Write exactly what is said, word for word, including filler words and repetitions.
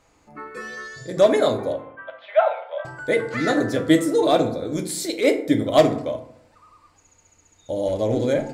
え、ダメなのか。あ、違うのか。え、なんかじゃあ別のがあるのか。写し絵っていうのがあるのか。ああ、なるほどね。